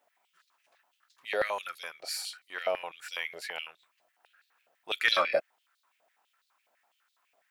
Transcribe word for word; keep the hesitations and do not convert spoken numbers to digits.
your own events, your own things, you know. Look at okay.